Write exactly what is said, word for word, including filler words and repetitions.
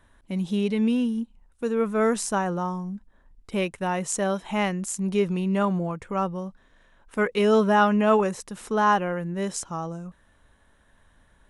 and he to me, for the reverse I long. Take thyself hence, and give me no more trouble, for ill thou knowest to flatter in this hollow.